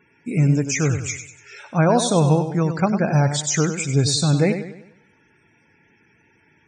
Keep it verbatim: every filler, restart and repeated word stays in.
in the church. I also hope you'll come to Acts Church this Sunday